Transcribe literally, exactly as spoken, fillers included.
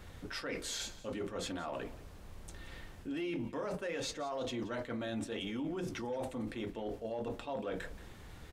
traits of your personality. The birthday astrology recommends that you withdraw from people or the public